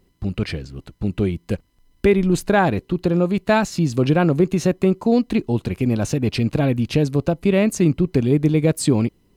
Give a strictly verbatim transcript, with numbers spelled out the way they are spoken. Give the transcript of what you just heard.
punto cesvot punto it. Per illustrare tutte le novità si svolgeranno ventisette incontri, oltre che nella sede centrale di Cesvot a Firenze, in tutte le delegazioni,